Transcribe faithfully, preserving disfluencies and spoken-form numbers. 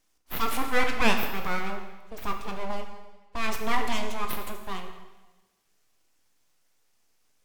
That's a good rest, my darling, he said tenderly. There is no danger of such a thing.